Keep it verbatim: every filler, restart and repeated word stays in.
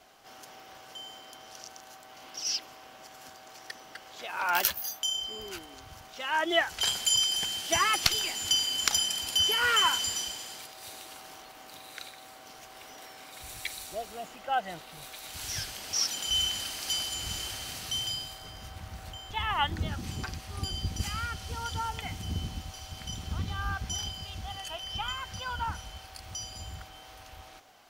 下去，嗯，下去，下去，下。Jak lesikařem. Čáně. Čáky odamne. Oňá, půjďte, čáky odamne.